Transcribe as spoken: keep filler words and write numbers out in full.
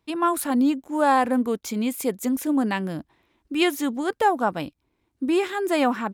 बे मावसानि गुवार रोंग'थिनि सेटजों सोमोनाङो! बियो जोबोद दावगाबाय! बे हान्जायाव हाब।